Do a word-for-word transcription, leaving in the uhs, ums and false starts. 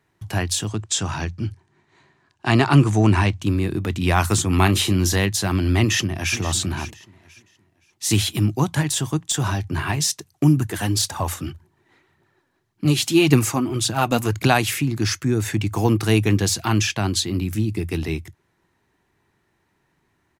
Teil zurückzuhalten. Eine Angewohnheit, die mir über die Jahre so manchen seltsamen Menschen erschlossen hat. Sich im Urteil zurückzuhalten heißt unbegrenzt hoffen. Nicht jedem von uns aber wird gleich viel Gespür für die Grundregeln des Anstands in die Wiege gelegt.